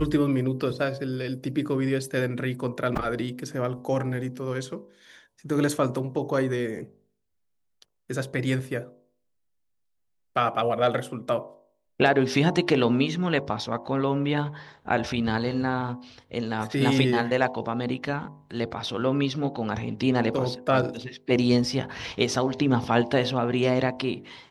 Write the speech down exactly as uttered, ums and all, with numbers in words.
últimos minutos, ¿sabes? El, el típico vídeo este de Henry contra el Madrid, que se va al córner y todo eso. Siento que les faltó un poco ahí de esa experiencia para guardar el resultado. Claro, y fíjate que lo mismo le pasó a Colombia al final en la, en la, la final de Sí, la Copa América, le pasó lo mismo con Argentina, le pasó, faltó total. esa experiencia, esa última falta, eso habría era que